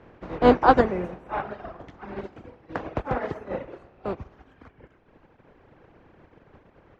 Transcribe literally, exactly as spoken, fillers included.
In other news. Oh.